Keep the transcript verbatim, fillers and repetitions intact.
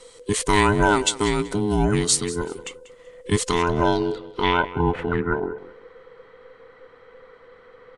If they are right, they are gloriously right. If they are wrong, they are awfully wrong.